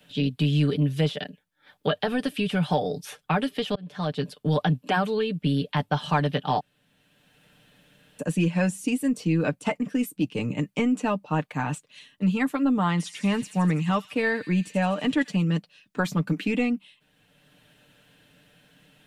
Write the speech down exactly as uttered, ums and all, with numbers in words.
do you envision? Whatever the future holds, artificial intelligence will undoubtedly be at the heart of it all. As he hosts season two of Technically Speaking, an Intel podcast, and hear from the minds transforming healthcare, retail, entertainment, personal computing,